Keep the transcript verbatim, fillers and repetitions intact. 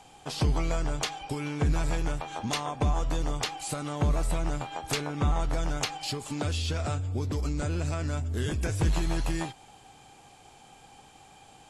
شغلنا كلنا هنا مع بعضنا سنة ورا سنة في المعجنة شفنا الشقة ودقنا الهنا انت سكنكي